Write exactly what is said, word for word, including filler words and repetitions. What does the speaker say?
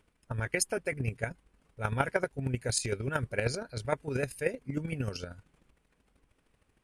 Amb aquesta tècnica, la marca de comunicació d'una empresa es va poder fer lluminosa.